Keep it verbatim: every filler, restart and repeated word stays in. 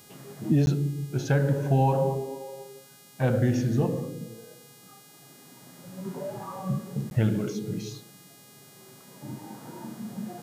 is set for a basis of Hilbert space.